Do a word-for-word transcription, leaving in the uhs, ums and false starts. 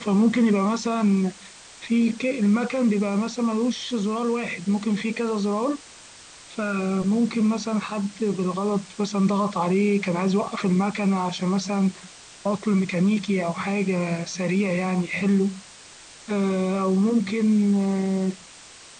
فممكن يبقى مثلا في ك- المكن بيبقى مثلا ملوش زرار واحد، ممكن في كذا زرار. فممكن مثلا حد بالغلط مثلا ضغط عليه، كان عايز يوقف المكنة عشان مثلا عطل ميكانيكي أو حاجة سريع يعني يحله. آه، أو ممكن آه،